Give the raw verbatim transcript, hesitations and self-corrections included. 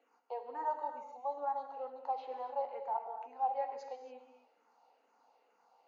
Eguneroko bizimoduaren kronika xelebre eta hunkigarriak eskaini.